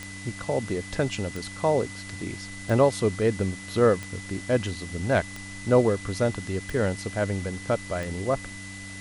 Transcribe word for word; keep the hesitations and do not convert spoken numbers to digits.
He called the attention of his colleagues to these, and also bade them observe that the edges of the neck nowhere presented the appearance of having been cut by any weapon.